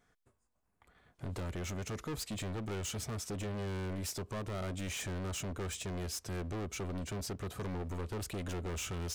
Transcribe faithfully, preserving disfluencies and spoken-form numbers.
Dariusz Wieczorkowski, dzień dobry. szesnasty dzień listopada, a dziś naszym gościem jest były przewodniczący Platformy Obywatelskiej Grzegorz